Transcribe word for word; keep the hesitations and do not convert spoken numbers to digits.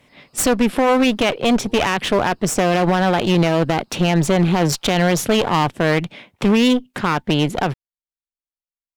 So before we get into the actual episode, I want to let you know that Tamsin has generously offered three copies of